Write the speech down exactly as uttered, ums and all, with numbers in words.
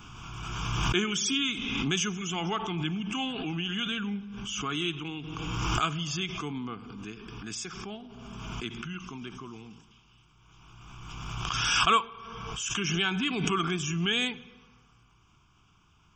Et aussi, mais je vous envoie comme des moutons au milieu des loups. Soyez donc avisés comme des, les serpents et purs comme des colombes. Alors, ce que je viens de dire, on peut le résumer